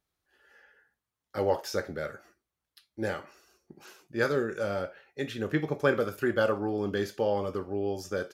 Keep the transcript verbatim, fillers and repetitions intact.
I walked to second batter. Now, the other, uh, and, you know, people complain about the three batter rule in baseball and other rules that